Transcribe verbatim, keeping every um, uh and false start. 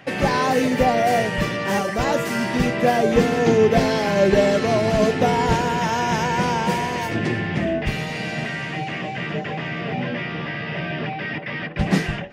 世界で甘すぎたようだレモンバー